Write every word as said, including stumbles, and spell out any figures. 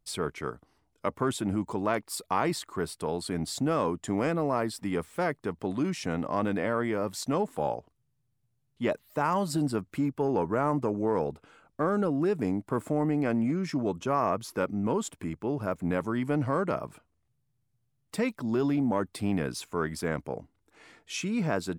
Searcher, a person who collects ice crystals in snow to analyze the effect of pollution on an area of snowfall. Yet thousands of people around the world earn a living performing unusual jobs that most people have never even heard of. Take Lily Martinez, for example. She has a